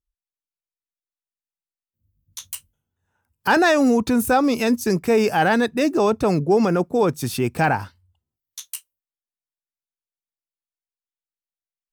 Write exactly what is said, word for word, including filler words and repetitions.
Ana yin hutun samun ‘yancin kai a ranar ɗaya ga watan goma na kowace shekara.